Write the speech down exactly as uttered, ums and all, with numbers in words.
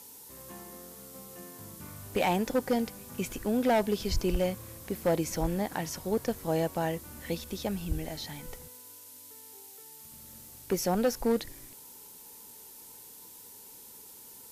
Beeindruckend ist die unglaubliche Stille, bevor die Sonne als roter Feuerball richtig am Himmel erscheint. Besonders gut